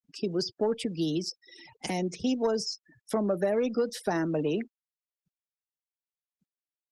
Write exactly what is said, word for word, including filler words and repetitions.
he was Portuguese, and he was from a very good family.